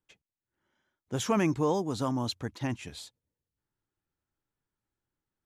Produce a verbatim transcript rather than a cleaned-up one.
The swimming pool was almost pretentious.